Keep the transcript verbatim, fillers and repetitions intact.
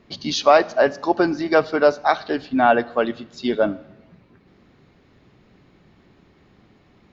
die Schweiz als Gruppensieger für das Achtelfinale qualifizieren.